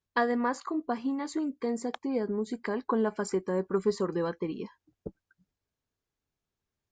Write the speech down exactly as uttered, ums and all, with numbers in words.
Además compagina su intensa actividad musical con la faceta de profesor de batería.